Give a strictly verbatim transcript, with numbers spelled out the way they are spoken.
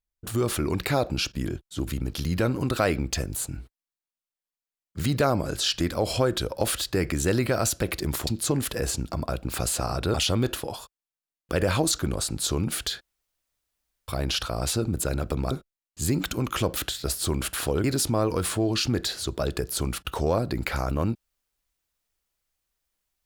Würfel- und Kartenspiel sowie mit Liedern und Reigentänzen. Wie damals steht auch heute oft der gesellige Aspekt im Zunftessen am alten Fassade Aschermittwoch. Bei der Hausgenossenzunft Rheinstraße mit seiner Bemalung singt und klopft das Zunftvolk jedes Mal euphorisch mit, sobald der Zunftchor den Kanon